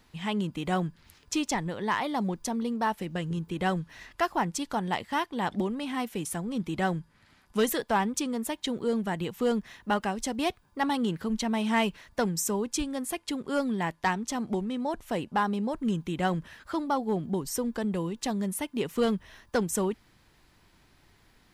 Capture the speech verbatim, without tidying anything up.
hai nghìn tỷ đồng. Chi trả nợ lãi là một trăm lẻ ba phẩy bảy nghìn tỷ đồng. Các khoản chi còn lại khác là bốn mươi hai phẩy sáu nghìn tỷ đồng. Với dự toán chi ngân sách trung ương và địa phương, báo cáo cho biết năm hai nghìn không trăm hai mươi hai, tổng số chi ngân sách trung ương là tám trăm bốn mươi mốt phẩy ba mươi mốt nghìn tỷ đồng, không bao gồm bổ sung cân đối cho ngân sách địa phương. Tổng số